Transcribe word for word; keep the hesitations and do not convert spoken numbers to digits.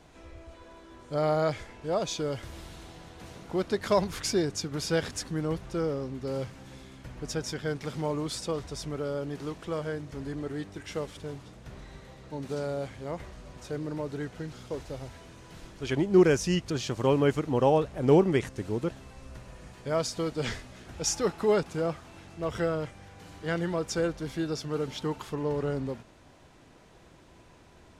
Äh, ja, es war ein guter Kampf gewesen, jetzt über sechzig Minuten. Und, äh, jetzt hat es sich endlich mal ausgezahlt, dass wir äh, nicht schauen haben und immer weiter geschafft haben. Und äh, ja, jetzt haben wir mal drei Punkte geholt. Das ist ja nicht nur ein Sieg, das ist ja vor allem auch für die Moral enorm wichtig, oder? Ja, es tut, äh, es tut gut. Ja. Nach, äh, ich habe nicht mal erzählt, wie viel dass wir am Stück verloren haben.